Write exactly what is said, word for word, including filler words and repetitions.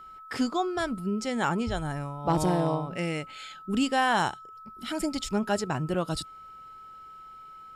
그것만 문제는 아니잖아요. 맞아요. 예. 우리가 항생제 중간까지 만들어가지고